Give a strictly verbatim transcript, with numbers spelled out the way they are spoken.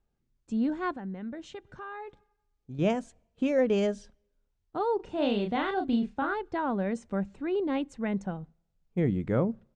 Do you have a membership card? Yes, here it is. Okay, that'll be five dollars for three nights rental. Here you go.